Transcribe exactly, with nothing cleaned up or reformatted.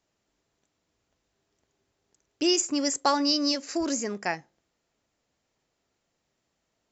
песни в исполнении фурзенко